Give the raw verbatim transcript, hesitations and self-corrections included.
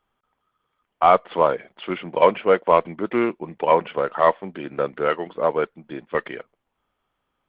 A zwei. Zwischen Braunschweig-Wadenbüttel und Braunschweig-Hafen behindern Bergungsarbeiten den Verkehr.